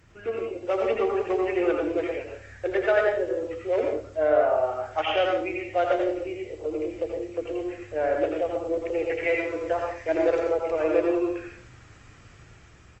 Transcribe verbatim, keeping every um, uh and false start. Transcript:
ሁሉም በቡድን በቡድን በቡድን ይሆናል ይመስላል እንደዛ አይነት ነገሮች ነው አሻራ ቢል ባለበት ጊዜ ኮሚኒቲ ተሰጥቶ ለምሳሌ ወጥቶ የተካሄደው ብቻ ያንመረጣቸው አይደለም